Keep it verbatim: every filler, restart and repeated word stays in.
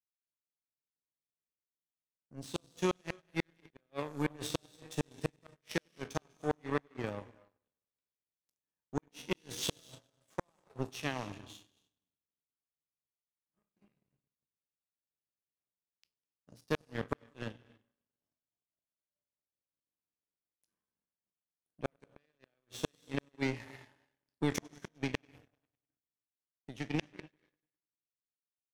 And so two and a half years ago, we decided to take our show to Top forty Radio, which is uh, fraught with challenges. That's definitely your president. Doctor Bailey, I was saying, you know, we, we were trying to be, but you can never